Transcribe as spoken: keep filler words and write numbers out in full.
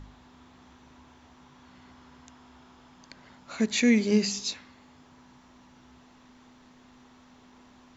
хочу есть